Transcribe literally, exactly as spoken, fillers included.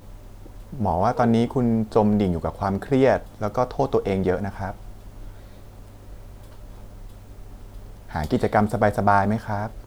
หมอว่าตอนนี้คุณจมดิ่งอยู่กับความเครียดแล้วก็โทษตัวเองเยอะนะครับหากิจกรรมสบายๆไหมครับ